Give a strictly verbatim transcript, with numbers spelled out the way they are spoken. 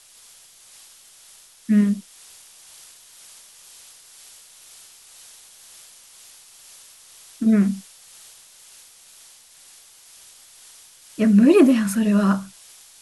うん。うん。いや、無理だよ、それは。